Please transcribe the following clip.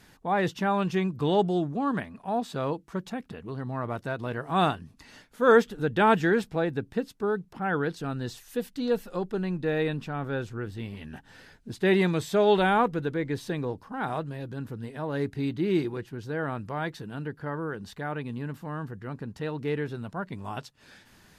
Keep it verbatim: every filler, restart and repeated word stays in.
Why is challenging global warming also protected? We'll hear more about that later on. First, the Dodgers played the Pittsburgh Pirates on this fiftieth opening day in Chavez Ravine. The stadium was sold out, but the biggest single crowd may have been from the L A P D, which was there on bikes and undercover and scouting in uniform for drunken tailgaters in the parking lots.